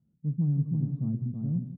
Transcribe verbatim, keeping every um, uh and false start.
Was my uncle beside himself?